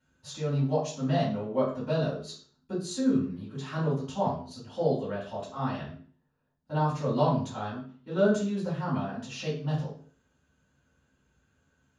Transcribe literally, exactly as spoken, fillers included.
He only watched the men or worked the bellows, but soon he could handle the tongs and hold the red-hot iron. And after a long time he learned to use the hammer and to shape metal.